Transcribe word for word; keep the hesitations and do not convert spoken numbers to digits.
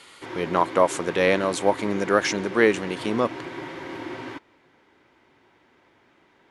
We had knocked off for the day and I was walking in the direction of the bridge when he came up.